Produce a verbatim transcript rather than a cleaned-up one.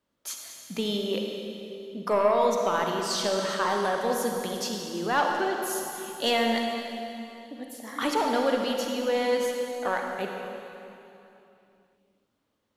the girls' bodies showed high levels of B T U outputs, and what's that? I don't know what a B T U is, or I